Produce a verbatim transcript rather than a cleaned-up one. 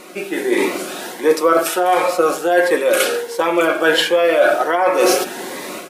Для Творца, Создателя, самая большая радость